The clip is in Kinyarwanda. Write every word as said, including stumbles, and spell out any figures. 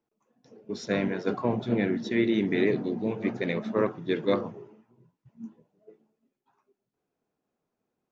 Gusa yemeza ko mu byumweru bike biri imbere ubwo bwumvikane bushobora kugerwaho.